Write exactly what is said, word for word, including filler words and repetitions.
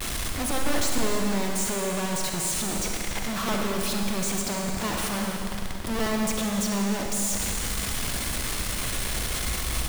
As I watched the old man slowly rise to his feet, and hobble a few paces down the platform, the land came to my lips.